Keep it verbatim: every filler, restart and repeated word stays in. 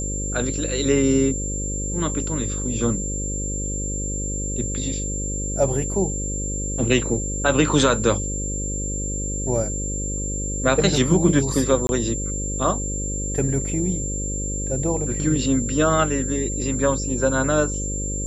Avec la- les. Comment appelle-t-on les fruits jaunes? Les petits. Abricot. Abricots. Abricots, j'adore. Ouais. Mais après, T'aimes le j'ai beaucoup de kiwi fruits aussi. favoris. J'ai- Hein? T'aimes le kiwi. T'adores le Le kiwi, kiwi. j'aime bien les... les- j'aime bien aussi les ananas.